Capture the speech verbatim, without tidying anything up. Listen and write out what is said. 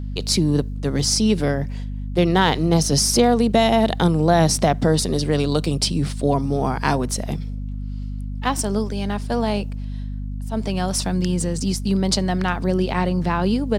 to the, the receiver, they're not necessarily bad unless that person is really looking to you for more, I would say. Absolutely. And I feel like something else from these is you, you mentioned them not really adding value, but